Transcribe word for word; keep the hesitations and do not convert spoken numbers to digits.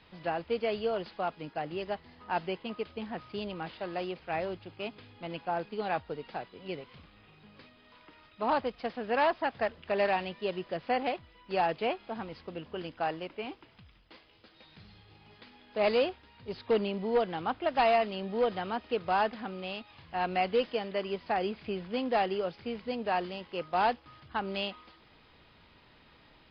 डालते जाइए और इसको आप निकालिएगा। आप देखें कितने हसीन माशाल्लाह ये फ्राई हो चुके हैं। मैं निकालती हूँ और आपको दिखाती हूँ। ये देखें बहुत अच्छा सा जरा सा कलर आने की अभी कसर है, ये आ जाए तो हम इसको बिल्कुल निकाल लेते हैं। पहले इसको नींबू और नमक लगाया, नींबू और नमक के बाद हमने आ, मैदे के अंदर ये सारी सीजनिंग डाली और सीजनिंग डालने के बाद हमने